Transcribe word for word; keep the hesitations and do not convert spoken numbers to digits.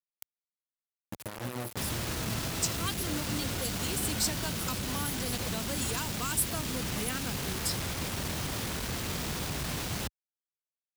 छात्र लोकनिक प्रति शिक्षकक अपमानजनक रवैया वास्तव में भयानक अछि।